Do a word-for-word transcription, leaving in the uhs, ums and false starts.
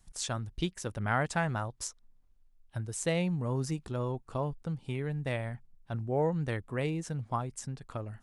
shone the peaks of the Maritime Alps, and the same rosy glow caught them here and there, and warmed their greys and whites into colour.